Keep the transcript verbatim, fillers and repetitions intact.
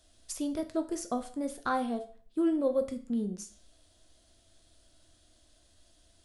Seen that look as often as I have, you'll know what it means.